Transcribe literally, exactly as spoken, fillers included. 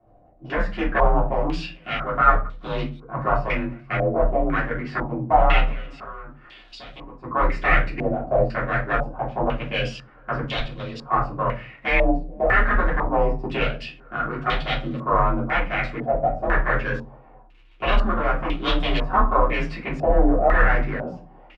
just keep going with things without really addressing uh, what they might be something bad. So I think it's a great start to be in that place of like, let's actually look at this as objectively as possible. And there are a couple of different ways to do it. Uh, we've talked about them before on the podcast, we've talked about some approaches. But ultimately, I think one thing that's helpful is to consider your other ideas